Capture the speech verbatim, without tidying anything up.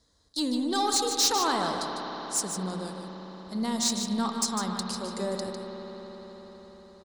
You naughty child, says Mother, and now she's not time to kill Gerda.